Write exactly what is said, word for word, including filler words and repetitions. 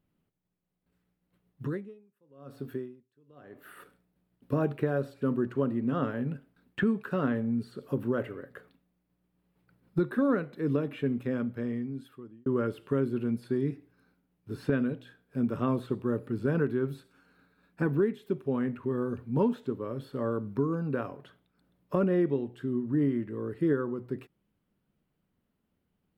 Bringing Philosophy to Life, podcast number twenty-nine, Two Kinds of Rhetoric. The current election campaigns for the U S presidency, the Senate, and the House of Representatives have reached the point where most of us are burned out, unable to read or hear what the